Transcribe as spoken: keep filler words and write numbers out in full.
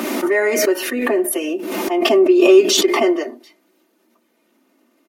varies with frequency and can be age-dependent.